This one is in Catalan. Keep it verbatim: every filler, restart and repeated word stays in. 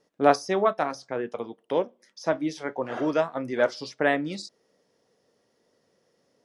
La seva tasca de traductor s'ha vist reconeguda amb diversos premis.